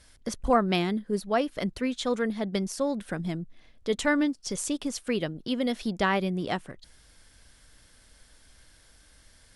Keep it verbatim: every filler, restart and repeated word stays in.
This poor man, whose wife and three children had been sold from him, determined to seek his freedom even if he died in the effort.